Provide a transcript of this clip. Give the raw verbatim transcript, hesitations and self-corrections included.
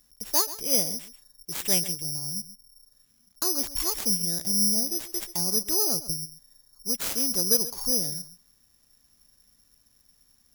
The fact is, the stranger went on, I was passing here and noticed this outer door open, which seemed a little queer.